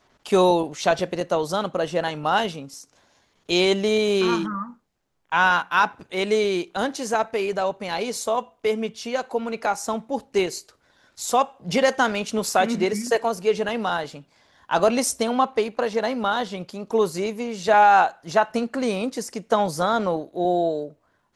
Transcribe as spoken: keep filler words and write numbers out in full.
que o ChatGPT está usando para gerar imagens, ele, Aham. a, a- ele, antes a API da OpenAI só permitia a comunicação por texto. Só diretamente no site deles que Uhum. você conseguia gerar imagem. Agora eles têm uma API para gerar imagem, que inclusive já, já tem clientes que estão usando o,